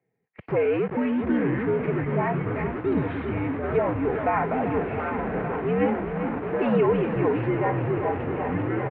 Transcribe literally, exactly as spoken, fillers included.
回归定说这个家庭必须要有爸爸有妈妈，因为必有也有一些家庭会